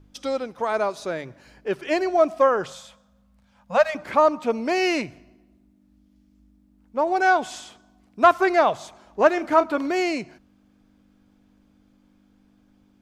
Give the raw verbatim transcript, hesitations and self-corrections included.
stood and cried out, saying, if anyone thirsts, let him come to me. No one else. Nothing else. Let him come to me.